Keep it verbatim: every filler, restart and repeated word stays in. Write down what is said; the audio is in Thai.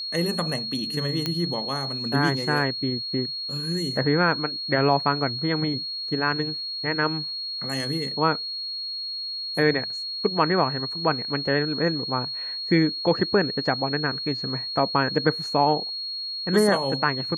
ไอ้เล่นตำแหน่งปีกใช่ไหมพี่ที่พี่บอกว่ามันมันได้ใช่ใช่วิ่งเยอะปีกปีกๆเอ้ยแต่พี่ว่ามันเดี๋ยวรอฟังก่อนพี่ยังมีอีกกีฬาหนึงแนะนอะไรอะพี่ำเพราะว่าเออเนี่ยฟุตบอลที่บอกเห็นไหมฟุตบอลเนี่ยมันจะเล่นเล่นแบบว่าคือโกลคีปเปอร์เนี่ยจะจับบอลได้นานขึ้นใช่ไหมต่อไปจะเป็นฟุตซอลอันนี้ฟุตซอลจะต่างจากฟุ